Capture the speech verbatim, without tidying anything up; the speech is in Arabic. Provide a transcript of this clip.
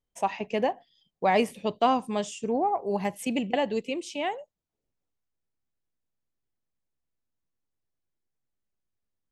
صح كده؟ وعايز تحطها في مشروع وهتسيب البلد وتمشي يعني؟